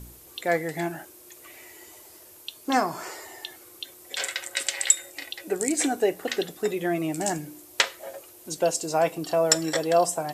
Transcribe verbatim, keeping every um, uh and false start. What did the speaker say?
Geiger counter. Now, the reason that they put the depleted uranium in, as best as I can tell or anybody else that I